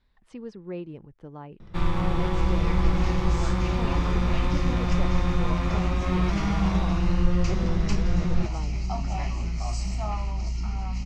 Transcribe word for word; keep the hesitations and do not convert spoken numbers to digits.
She was radiant with delight. Okay, so, um...